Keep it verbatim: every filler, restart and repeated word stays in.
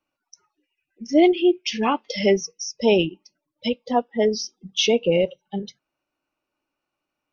Then he dropped his spade, picked up his jacket and